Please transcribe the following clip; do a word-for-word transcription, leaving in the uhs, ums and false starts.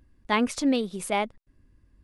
"Thanks to me," he said.